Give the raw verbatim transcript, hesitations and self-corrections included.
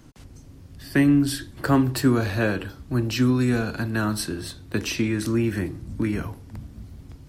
Things come to a head when Julia announces that she is leaving Leo.